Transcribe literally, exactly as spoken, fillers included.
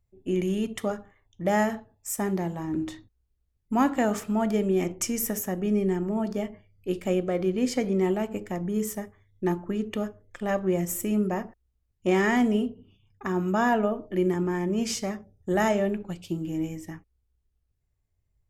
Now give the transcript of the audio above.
iliitwa Dar Sunderland. Mwaka elfu moja mia tisa sabini na moja ikaibadilisha jina lake kabisa na kuitwa Klabu ya Simba, yaani ambalo linamaanisha lion kwa Kiingereza.